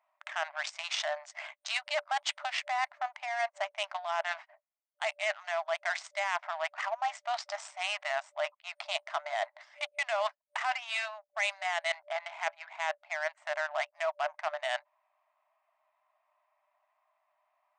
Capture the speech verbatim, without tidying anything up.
conversations. Do you get much pushback from parents? I think a lot of, I, I don't know, like our staff are like, how am I supposed to say this? Like, you can't come in. You know, how do you frame that, and, and have you had parents that are like, nope, I'm coming in?